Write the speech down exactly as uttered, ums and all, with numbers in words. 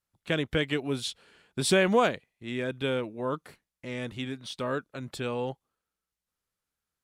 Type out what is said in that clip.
Kenny Pickett was the same way. He had to work, and he didn't start until